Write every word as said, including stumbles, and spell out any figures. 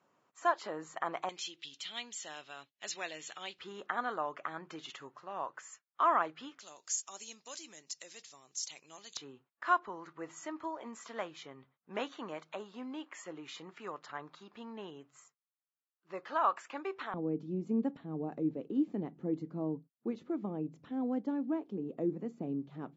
such as an N T P time server, as well as I P analog and digital clocks. R I P clocks are the embodiment of advanced technology, coupled with simple installation, making it a unique solution for your timekeeping needs. The clocks can be powered using the Power over Ethernet protocol, which provides power directly over the same Cat